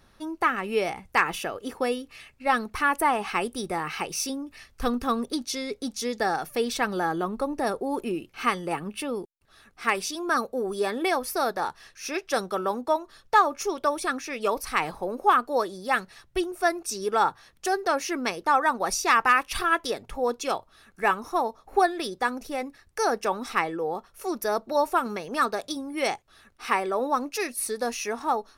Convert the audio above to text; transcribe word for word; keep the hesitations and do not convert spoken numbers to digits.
丁大月大手一挥，让趴在海底的海星通通一只一只的飞上了龙宫的屋宇和梁柱。海星们五颜六色的，使整个龙宫到处都像是有彩虹画过一样，缤纷极了，真的是美到让我下巴差点脱臼。然后婚礼当天，各种海螺负责播放美妙的音乐。海龙王致辞的时候，